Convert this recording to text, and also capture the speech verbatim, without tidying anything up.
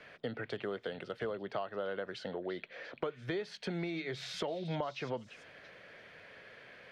in particular thing, because I feel like we talk about it every single week. But this, to me, is so much of a